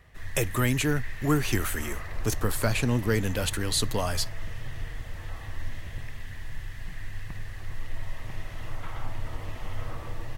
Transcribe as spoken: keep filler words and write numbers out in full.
At Grainger, we're here for you with professional-grade industrial supplies.